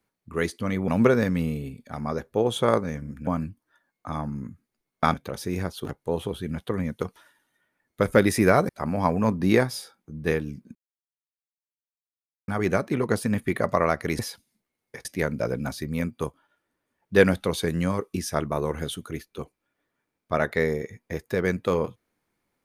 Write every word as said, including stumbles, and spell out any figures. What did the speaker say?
Grace veintiuno, nombre de mi amada esposa, de Juan, um, a nuestras hijas, sus esposos y nuestros nietos. Pues felicidades, estamos a unos días del Navidad y lo que significa para la crisis cristiana del nacimiento de nuestro Señor y Salvador Jesucristo. Para que este evento